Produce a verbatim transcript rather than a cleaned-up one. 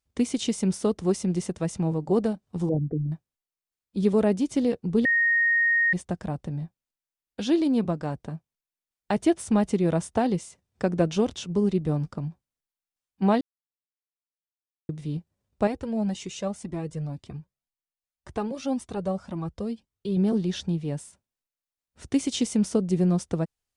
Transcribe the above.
тысяча семьсот восемьдесят восьмого года в Лондоне. Его родители были аристократами. Жили небогато. Отец с матерью расстались, когда Джордж был ребенком. Мальчик любви, поэтому он ощущал себя одиноким. К тому же он страдал хромотой и имел лишний вес. В тысяча семьсот девяносто восьмом